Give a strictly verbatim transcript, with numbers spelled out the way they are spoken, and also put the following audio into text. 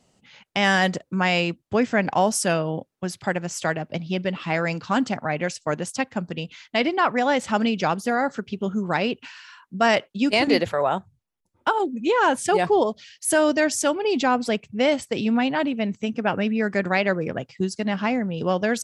And my boyfriend also was part of a startup, and he had been hiring content writers for this tech company. And I did not realize how many jobs there are for people who write, but you Dan can did it for a while. Oh yeah. So yeah. Cool. So there's so many jobs like this that you might not even think about. Maybe you're a good writer, but you're like, who's going to hire me? Well, there's